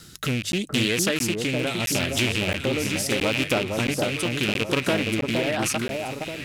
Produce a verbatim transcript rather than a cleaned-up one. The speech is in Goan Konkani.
खंयची ई एस आय सी केंद्रां आसा जी हेमॅटॉलॉजी सेवा दितात आनी तांचो केंद्र प्रकार यू टी आय आसा?